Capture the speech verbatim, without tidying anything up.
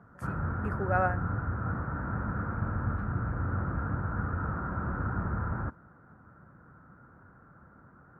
Sí, y jugaban.